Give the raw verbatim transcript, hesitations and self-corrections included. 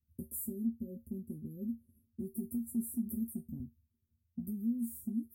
excel powerpoint award est accessible gratuitement. Devons aussi